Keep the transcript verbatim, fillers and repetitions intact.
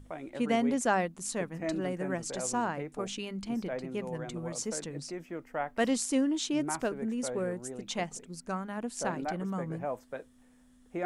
She then desired the servant to lay the rest aside, for she intended to give them to her sisters. But as soon as she had spoken these words, the chest was gone out of sight in a moment.